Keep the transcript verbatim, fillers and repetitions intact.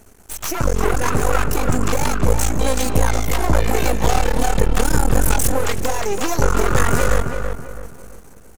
Chillin', nigga, I know I can't do that, but you really gotta feel it. Went and bought another gun, cause I swear to God it heal it. Then I hit it.